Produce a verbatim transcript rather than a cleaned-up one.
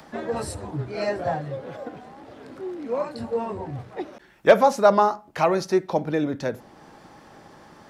Go school. Yes, darling. You want to go home? Yeah, first Dama Currency Company Limited.